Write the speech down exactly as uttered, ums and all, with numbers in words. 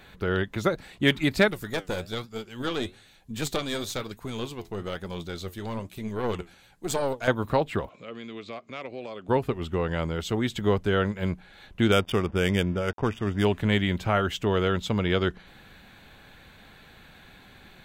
there, because that you, you tend to forget that. that really, just on the other side of the Queen Elizabeth Way back in those days, if you went on King Road, it was all agricultural. I mean, there was not a whole lot of growth that was going on there. So we used to go out there and, and do that sort of thing. And, uh, of course, there was the old Canadian Tire store there and so many other